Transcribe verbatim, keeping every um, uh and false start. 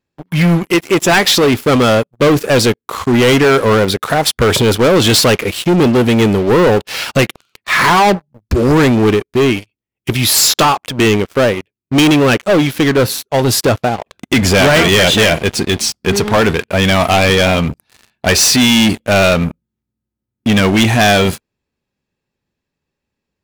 you it, it's actually from a both as a creator or as a craftsperson as well as just like a human living in the world. Like, how boring would it be if you stopped being afraid? Meaning, like, oh, you figured us all this stuff out. Exactly. Right? Yeah, sure. yeah. It's it's it's mm-hmm. a part of it. You know, I um I see um you know we have